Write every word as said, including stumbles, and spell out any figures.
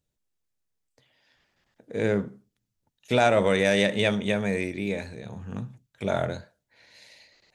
Eh, claro, pero ya, ya, ya, ya me dirías, digamos, ¿no? Claro.